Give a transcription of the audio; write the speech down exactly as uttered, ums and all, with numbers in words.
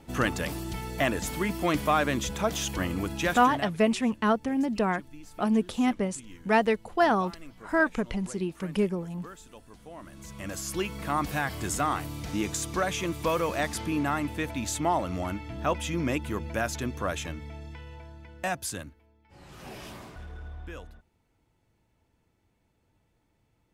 printing, and its three point five inch touchscreen with gesture. Thought of venturing out there in the dark on the campus rather quelled her propensity for giggling. In a sleek, compact design, the Expression Photo X P nine fifty Small-in-One helps you make your best impression. Epson. Built